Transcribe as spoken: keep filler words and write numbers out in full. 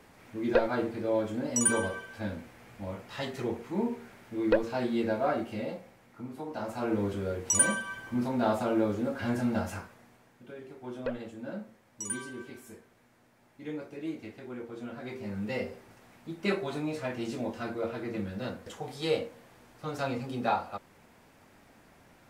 여기다가 이렇게 넣어주는 엔더 버튼, 뭐 타이트 로프, 그리고 요 사이에다가 이렇게 금속 나사를 넣어줘요. 이렇게 금속 나사를 넣어주는 간섭 나사, 또 이렇게 고정을 해주는 리지드 픽스, 이런 것들이 대퇴골에 고정을 하게 되는데, 이때 고정이 잘 되지 못하고 하게 되면은 초기에 손상이 생긴다.